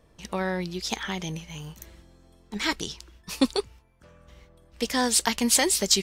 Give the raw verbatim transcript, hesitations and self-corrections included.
or you can't hide anything. I'm happy. Because I can sense that you